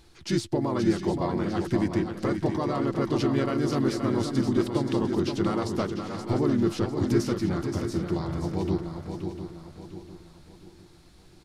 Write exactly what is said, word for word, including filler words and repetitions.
či spomalenie globálnej aktivity. Predpokladáme preto, že miera nezamestnanosti bude v tomto roku ešte narastať. Hovoríme však o desatinách percentuálneho bodu.